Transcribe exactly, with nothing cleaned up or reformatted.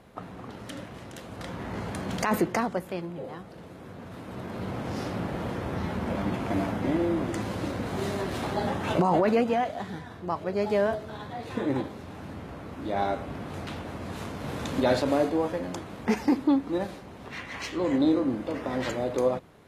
เก้าสิบเก้าเปอร์เซ็นต์อยู่แล้วบอกว่าเยอะๆบอกว่าเยอะๆอย่าอย่าสบายตัวแค่นั้นเนี่ยรุ่นนี้รุ่นต้องการสบายตัว